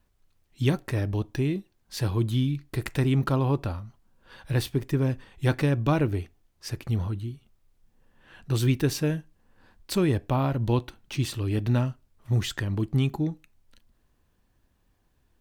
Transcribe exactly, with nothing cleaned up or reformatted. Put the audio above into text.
Jaké boty se hodí ke kterým kalhotám, respektive jaké barvy se k nim hodí. Dozvíte se, co je pár bot číslo jedna v mužském botníku,